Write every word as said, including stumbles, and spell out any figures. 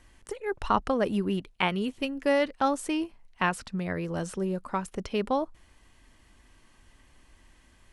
"Didn't your papa let you eat anything good, Elsie?" asked Mary Leslie across the table.